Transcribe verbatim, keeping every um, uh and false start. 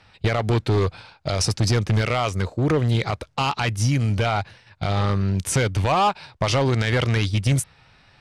Я работаю со студентами разных уровней, от А один до С два. Пожалуй, наверное, единственное...